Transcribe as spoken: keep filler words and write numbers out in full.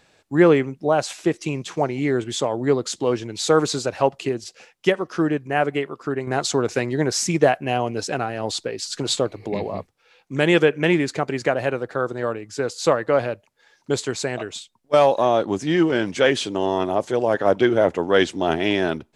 really in the last fifteen, twenty years, we saw a real explosion in services that help kids get recruited, navigate recruiting, that sort of thing. You're going to see that now in this N I L space. It's going to start to blow mm-hmm. up. Many of it, many of these companies got ahead of the curve and they already exist. Sorry, go ahead, Mister Sanders. Well, uh, with you and Jason on, I feel like I do have to raise my hand